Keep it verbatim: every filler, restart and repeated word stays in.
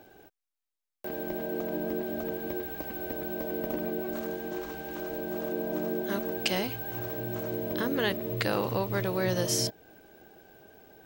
Okay. I'm gonna go over to where this